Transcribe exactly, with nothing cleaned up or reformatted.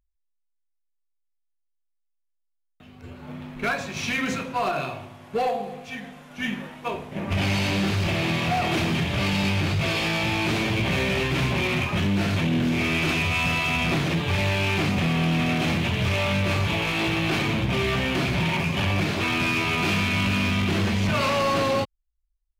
Okay, so she was a fire. One, two, three, four.